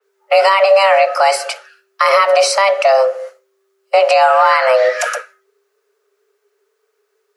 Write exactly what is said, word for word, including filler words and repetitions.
Regarding your request, I have decided to hit your warning.